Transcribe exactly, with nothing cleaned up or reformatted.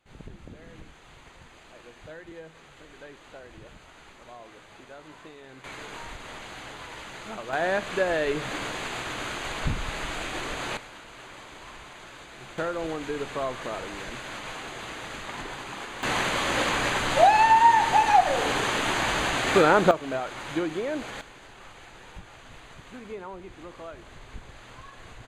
Like the thirtieth, I think today's thirtieth of August, two thousand ten. My last day. Kurt don't want to do the frog trot again. That's what I'm talking about. Do it again? Do it again, I want to get you real close.